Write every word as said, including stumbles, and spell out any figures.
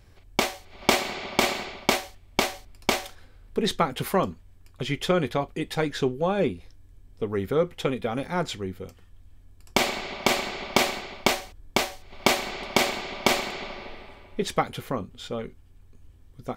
But it's back to front. As you turn it up, it takes away the reverb. Turn it down, it adds reverb. It's back to front. So with that